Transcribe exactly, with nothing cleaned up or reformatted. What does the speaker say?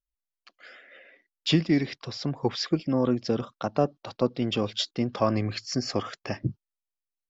Жил ирэх тусам хөвсгөл нуурыг зорих гадаад дотоодын жуулчдын тоо нэмэгдсэн сурагтай.